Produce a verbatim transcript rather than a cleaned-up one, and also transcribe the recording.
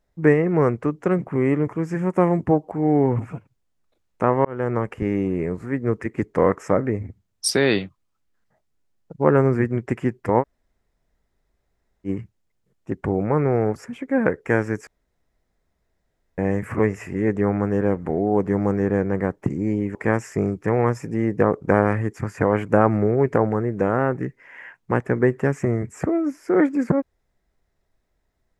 Bem, mano, tudo tranquilo. Inclusive, eu tava um pouco. Tava olhando aqui os vídeos no TikTok, sabe? Sei. Tava olhando os vídeos no TikTok e, tipo, mano, você acha que, a- que às vezes é, influencia de uma maneira boa, de uma maneira negativa? Que assim, tem um lance de, da, da rede social ajudar muito a humanidade, mas também tem, assim, suas, suas desvantagens.